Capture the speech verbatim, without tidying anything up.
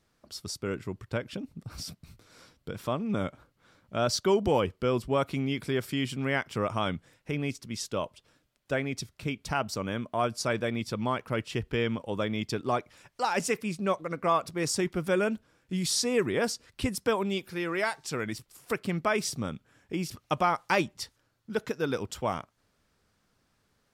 That's for spiritual protection. That's a bit fun, isn't it? Uh, schoolboy builds working nuclear fusion reactor at home. He needs to be stopped. They need to keep tabs on him. I'd say they need to microchip him, or they need to, like, like as if he's not going to grow up to be a supervillain. Are you serious? Kid's built a nuclear reactor in his freaking basement. He's about eight. Look at the little twat.